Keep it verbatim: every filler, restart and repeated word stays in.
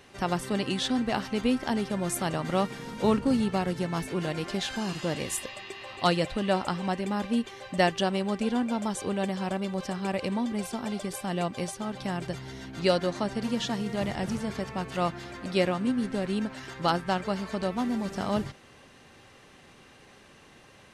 توسل ایشان به اهل بیت علیهم السلام را الگویی برای مسئولان کشور دانست. آیت الله احمد مروی در جمع مدیران و مسئولان حرم مطهر امام رضا علیه السلام اظهار کرد یاد و خاطری شهیدان عزیز خدمت را گرامی می‌داریم و از درگاه خداوند متعال